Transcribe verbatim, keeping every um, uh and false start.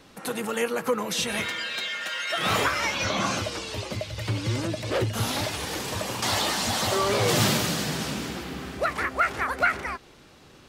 di volerla conoscere.